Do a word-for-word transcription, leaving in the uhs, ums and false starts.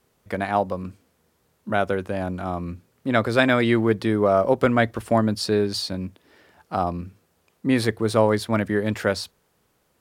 an album rather than, um, you know, because I know you would do uh, open mic performances, and um, music was always one of your interests.